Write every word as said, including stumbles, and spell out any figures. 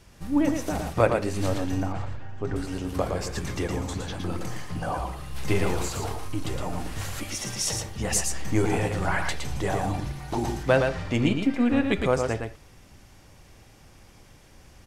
with that. But it is not enough for those little buggers to be their own flesh and blood. No, they also eat their own feces. Yes, you heard right, their own poo. Well, they need to do that because like